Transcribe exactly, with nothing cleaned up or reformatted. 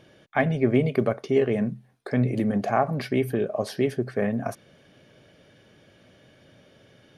Einige wenige Bakterien können elementaren Schwefel aus Schwefelquellen assimilieren.